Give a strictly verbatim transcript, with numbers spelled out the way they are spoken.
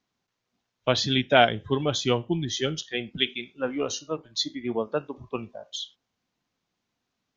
Facilitar informació en condicions que impliquin la violació del principi d'igualtat d'oportunitats.